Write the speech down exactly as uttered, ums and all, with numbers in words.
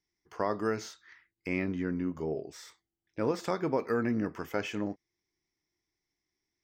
progress, and your new goals. Now let's talk about earning your professional